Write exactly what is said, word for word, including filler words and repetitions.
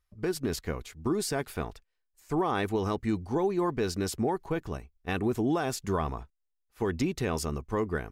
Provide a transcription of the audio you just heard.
Business coach Bruce Eckfeldt. Thrive will help you grow your business more quickly and with less drama. For details on the program,